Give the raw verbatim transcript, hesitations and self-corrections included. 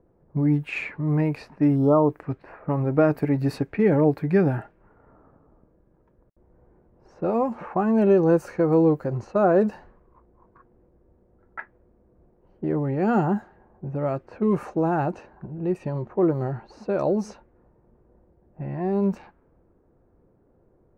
which makes the output from the battery disappear altogether. So finally let's have a look inside. Here we are. There are two flat lithium polymer cells, and